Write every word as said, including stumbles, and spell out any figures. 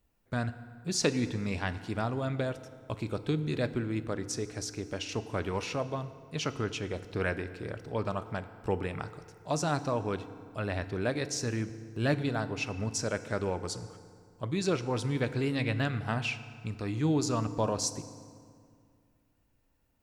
Összegyűjtünk néhány kiváló embert, akik a többi repülőipari céghez képest sokkal gyorsabban és a költségek töredékéért oldanak meg problémákat. Azáltal, hogy a lehető legegyszerűbb, legvilágosabb módszerekkel dolgozunk. A bűzösborz művek lényege nem más, mint a józan paraszti